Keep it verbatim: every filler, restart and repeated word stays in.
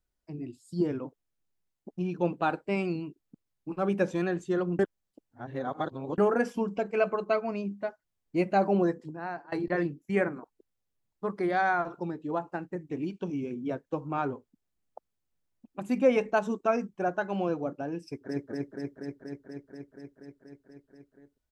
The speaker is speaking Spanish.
en el cielo y comparten una habitación en el cielo junto a Gerardo. Pero resulta que la protagonista ya está como destinada a ir al infierno porque ya cometió bastantes delitos y, y actos malos. Así que ella está asustada y trata como de guardar el secreto.